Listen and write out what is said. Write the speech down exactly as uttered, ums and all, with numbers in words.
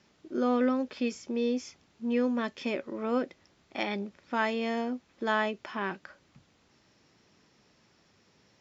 Lorong Kismis, New Market Road and Firefly Park